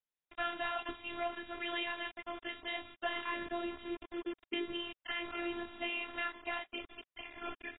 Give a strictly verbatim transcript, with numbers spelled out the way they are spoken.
found out that SeaWorld is a really unethical business, but I'm going to Disney and I'm doing the same. Now, guys,